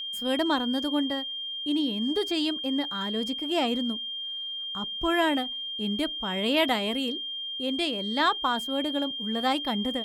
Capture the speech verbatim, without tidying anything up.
Password മറന്നതുകൊണ്ട് ഇനി എന്തു ചെയ്യും എന്ന് ആലോചിക്കുകയായിരുന്നു. അപ്പോഴാണ് എന്റെ പഴയ ഡയറിയിൽ എന്റെ എല്ലാ പാസ്വേഡുകളും ഉള്ളതായി കണ്ടത്.